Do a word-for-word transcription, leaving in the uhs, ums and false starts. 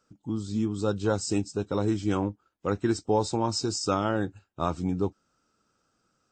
e os adjacentes daquela região, para que eles possam acessar a Avenida